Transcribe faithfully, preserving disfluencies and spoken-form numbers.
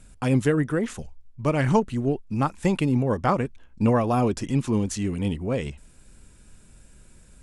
I am very grateful, but I hope you will not think any more about it, nor allow it to influence you in any way.